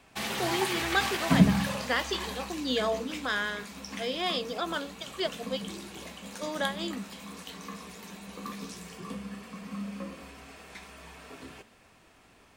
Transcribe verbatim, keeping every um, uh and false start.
Tôi nghĩ gì nó mắc thì có phải là giá trị thì nó không nhiều, nhưng mà đấy ấy, nhỡ mà những việc của mình. Ừ đấy.